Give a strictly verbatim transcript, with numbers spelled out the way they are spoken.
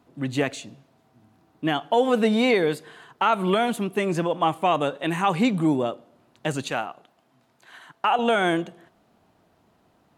rejection. Now, over the years, I've learned some things about my father and how he grew up as a child. I learned